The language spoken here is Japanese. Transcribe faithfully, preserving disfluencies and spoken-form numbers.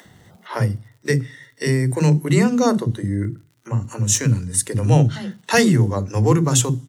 はい。で、えー、このウリアンガートという、まあ、あの州なんですけども、はい、太陽が昇る場所っ